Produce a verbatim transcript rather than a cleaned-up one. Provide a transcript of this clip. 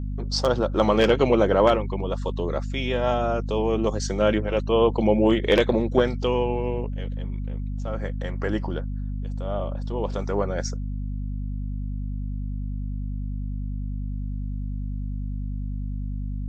¿sabes? La, la manera como la grabaron, como la fotografía, todos los escenarios, era todo como muy, era como un cuento, en, en- en, ¿sabes? En película. Estaba, estuvo bastante buena esa.